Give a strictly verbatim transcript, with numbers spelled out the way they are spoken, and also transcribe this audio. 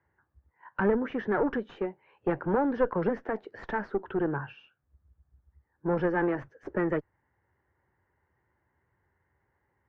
Ale musisz nauczyć się, jak mądrze korzystać z czasu, który masz. Może zamiast spędzać